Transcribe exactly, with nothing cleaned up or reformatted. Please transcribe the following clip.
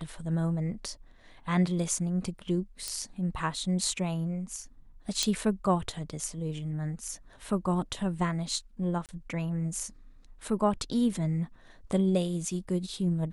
for the moment, and listening to Gluck's impassioned strains, that she forgot her disillusionments, forgot her vanished love dreams, forgot even the lazy good-humoured